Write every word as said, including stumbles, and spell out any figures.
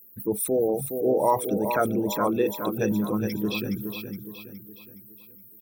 before or after the candles are lit, depending on tradition.